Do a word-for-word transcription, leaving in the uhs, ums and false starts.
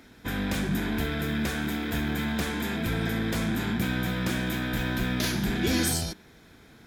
Biz